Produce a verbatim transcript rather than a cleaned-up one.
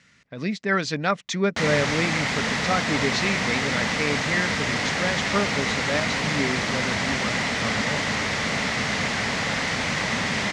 At least there is enough to it that I am leaving for Kentucky this evening, and I came here for the express purpose of asking you whether you want to come home.